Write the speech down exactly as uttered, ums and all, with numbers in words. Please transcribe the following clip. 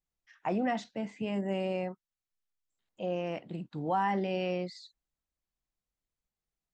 Hay una especie de eh, rituales